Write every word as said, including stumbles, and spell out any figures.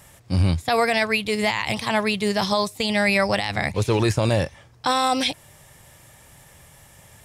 Mm-hmm. So we're going to redo that and kind of redo the whole scenery or whatever. What's the release on that? Um,